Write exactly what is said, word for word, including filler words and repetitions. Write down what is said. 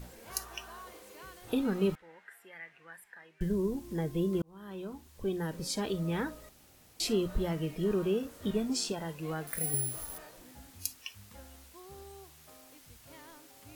Ino ni box ya rangi wa sky blue na thiini wayo kwina mbica inya, shape ya githiururi iria ni cia rangi wa green.